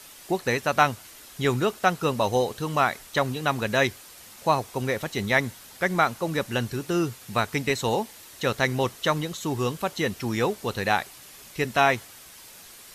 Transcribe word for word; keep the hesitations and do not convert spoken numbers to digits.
quốc tế gia tăng, nhiều nước tăng cường bảo hộ thương mại trong những năm gần đây. Khoa học công nghệ phát triển nhanh, cách mạng công nghiệp lần thứ tư và kinh tế số trở thành một trong những xu hướng phát triển chủ yếu của thời đại. Thiên tai,